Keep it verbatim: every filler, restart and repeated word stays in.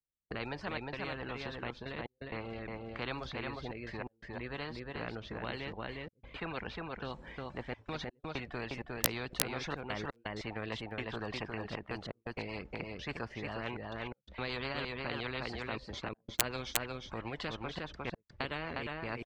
La inmensa mayoría de los españoles eh, queremos, queremos seguir siendo libres, libres, iguales, iguales. Hemos resuelto, defendemos el espíritu del setenta y ocho, no solo no solo sino el espíritu del setenta y ocho que, que se hizo ciudadano. La mayoría de los españoles están asustados por muchas, muchas cosas. Ahora,